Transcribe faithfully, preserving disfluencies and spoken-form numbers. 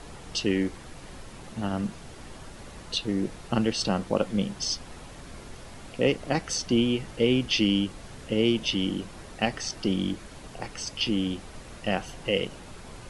to um, to understand what it means. Okay, xd, ag, ag, xd, xg, fa.